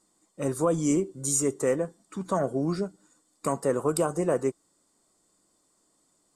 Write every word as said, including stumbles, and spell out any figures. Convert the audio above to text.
Elle voyait, disait-elle, tout en rouge, quand elle regardait la décoration.